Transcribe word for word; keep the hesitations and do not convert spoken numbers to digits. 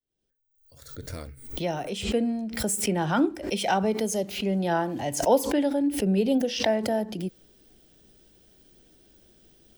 auch getan? Ja, ich bin Christina Hank. Ich arbeite seit vielen Jahren als Ausbilderin für Mediengestalter, Digital